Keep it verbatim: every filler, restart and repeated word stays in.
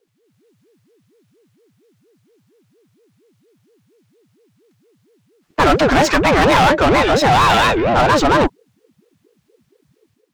¿Pero tú crees que tengo miedo con él? O sea, ahora solo.